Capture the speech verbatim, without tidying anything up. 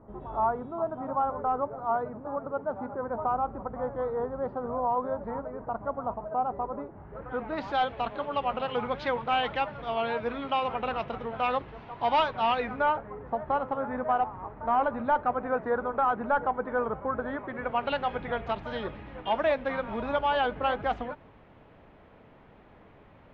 ഇന്ന് തന്നെ തീരുമാനമുണ്ടാകും. ഇന്നുകൊണ്ട് തന്നെ സി പി എമ്മിന്റെ സ്ഥാനാർത്ഥി പട്ടികയ്ക്ക് ഏകദേശം രൂപമാവുകയും ചെയ്യും. ഈ തർക്കമുള്ള സംസ്ഥാന സമിതി നിർദ്ദേശിച്ചാലും തർക്കമുള്ള മണ്ഡലങ്ങൾ ഒരുപക്ഷെ ഉണ്ടായേക്കാം. വിരലുണ്ടാവുന്ന മണ്ഡലങ്ങൾ അത്തരത്തിലുണ്ടാകും. അവ ഇന്ന് സംസ്ഥാന സമിതി തീരുമാനം, നാളെ ജില്ലാ കമ്മിറ്റികൾ ചേരുന്നുണ്ട്. ആ ജില്ലാ കമ്മിറ്റികൾ റിപ്പോർട്ട് ചെയ്യും. പിന്നീട് മണ്ഡലം കമ്മിറ്റികൾ ചർച്ച ചെയ്യും. അവിടെ എന്തെങ്കിലും ഗുരുതരമായ അഭിപ്രായ വ്യത്യാസം